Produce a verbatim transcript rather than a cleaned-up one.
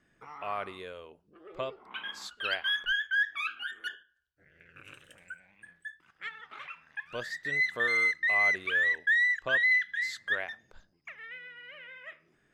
audio. Pup scrap. Bustin' Fur audio. Pup scrap.